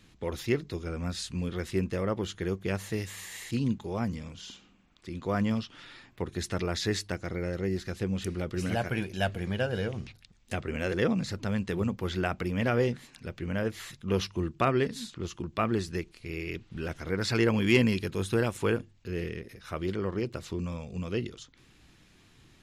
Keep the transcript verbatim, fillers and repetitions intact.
por cierto, que además muy reciente ahora, pues creo que hace cinco años, cinco años, porque esta es la sexta carrera de Reyes que hacemos, siempre la primera. La, pri- la primera de León. La primera de León, exactamente. Bueno, pues la primera vez, la primera vez los culpables, los culpables de que la carrera saliera muy bien y que todo esto era, fue eh, Javier Elorrieta, fue uno, uno de ellos.